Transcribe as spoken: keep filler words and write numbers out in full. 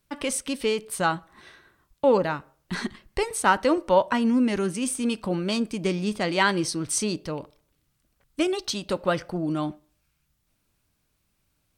Che schifezza! Ora, pensate un po' ai numerosissimi commenti degli italiani sul sito. Ve ne cito qualcuno.